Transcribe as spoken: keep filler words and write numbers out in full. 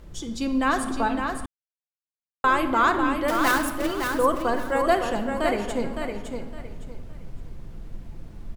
Gymnast bye बार मीटરના spring floor પર પ્રદર્શન કરે છે.